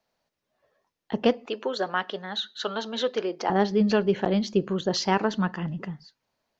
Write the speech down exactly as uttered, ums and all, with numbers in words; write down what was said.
Aquest tipus de màquines són les més utilitzades dins els diferents tipus de serres mecàniques.